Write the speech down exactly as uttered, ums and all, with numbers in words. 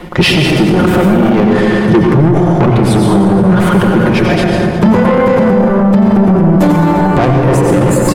Geschichte ihrer Familie, ihr Buch und die Suche nach Friederike Specht. Bei mir ist sie jetzt